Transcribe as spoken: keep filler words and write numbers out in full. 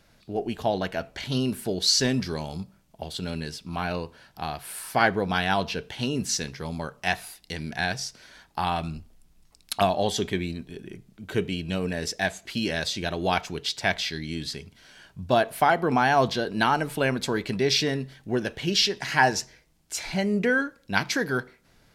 what we call like a painful syndrome, also known as myo, uh, fibromyalgia pain syndrome, or F M S. Um, uh, also could be could be known as F P S. You got to watch which text you're using. But fibromyalgia, non-inflammatory condition where the patient has tender, not trigger,